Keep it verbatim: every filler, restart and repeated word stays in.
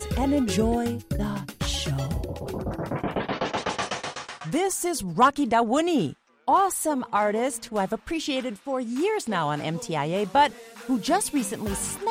and enjoy the show. This is Rocky Dawuni, awesome artist who I've appreciated for years now on M T I A, but who just recently snapped